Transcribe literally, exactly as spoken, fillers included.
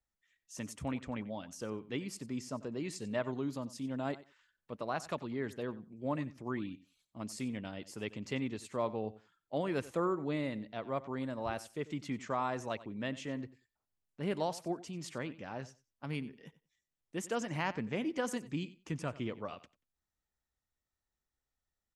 since twenty twenty-one. So they used to be something, they used to never lose on senior night, but the last couple of years, they're one and three on senior night. So they continue to struggle. Only the third win at Rupp Arena in the last fifty-two tries, like we mentioned. They had lost fourteen straight, guys. I mean, this doesn't happen. Vandy doesn't beat Kentucky at Rupp.